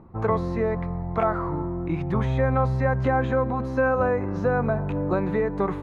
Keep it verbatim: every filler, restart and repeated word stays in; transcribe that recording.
trosiek prachu. Ich duše nosia ťažobu celej zeme, len vietor